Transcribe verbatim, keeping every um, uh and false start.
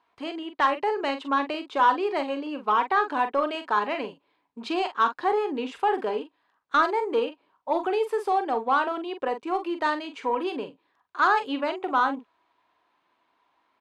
સાથેની title match માટે ચાલી રહેલી વાટાઘાટોને કારણે જે આખરે નિષ્ફળ ગઈ, આનંદે ઓગણીસો નવ્વાણુંની પ્રતિયોગિતાને છોડીને આ ઇવેન્ટમાં